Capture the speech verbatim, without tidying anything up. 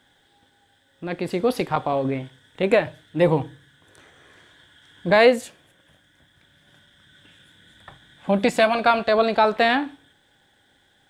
ना किसी को सिखा पाओगे। ठीक है, देखो गाइज फोर्टी सेवन का हम टेबल निकालते हैं।